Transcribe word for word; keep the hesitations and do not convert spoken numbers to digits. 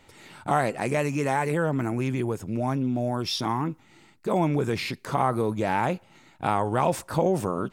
All right, I got to get out of here. I'm going to leave you with one more song, going with a Chicago guy, uh, Ralph Covert.